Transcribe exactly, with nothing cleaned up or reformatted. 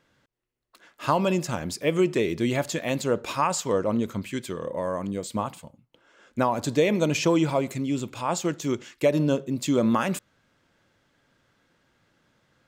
How many times every day do you have to enter a password on your computer or on your smartphone? Now, today I'm going to show you how you can use a password to get in the, into a mind